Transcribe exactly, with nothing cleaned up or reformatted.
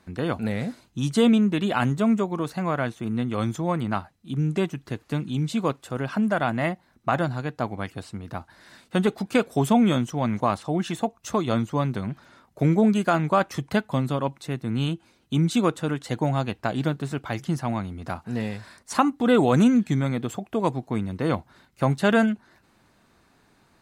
인데요. 네. 이재민들이 안정적으로 생활할 수 있는 연수원이나 임대주택 등 임시거처를 한 달 안에 마련하겠다고 밝혔습니다. 현재 국회 고속연수원과 서울시 속초연수원 등 공공기관과 주택건설업체 등이 임시거처를 제공하겠다 이런 뜻을 밝힌 상황입니다. 네. 산불의 원인 규명에도 속도가 붙고 있는데요. 경찰은